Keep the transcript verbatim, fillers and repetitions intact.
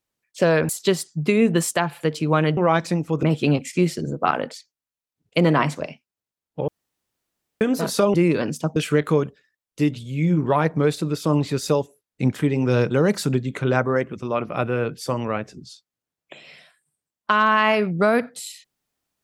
So just do the stuff that you want to do, writing for the- making excuses about it in a nice way. Well, in terms so of songs do and stuff. This record, did you write most of the songs yourself, including the lyrics, or did you collaborate with a lot of other songwriters? I wrote